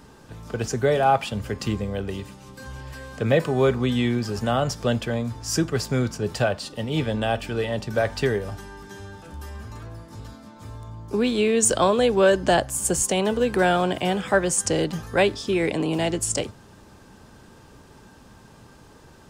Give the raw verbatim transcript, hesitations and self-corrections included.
but it's a great option for teething relief. The maple wood we use is non-splintering, super smooth to the touch, and even naturally antibacterial. We use only wood that's sustainably grown and harvested right here in the United States.